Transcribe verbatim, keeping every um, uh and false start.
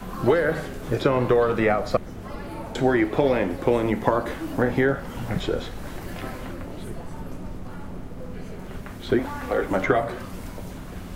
with its own door to the outside. It's where you pull in. You pull in, you park right here. Watch this. See, there's my truck.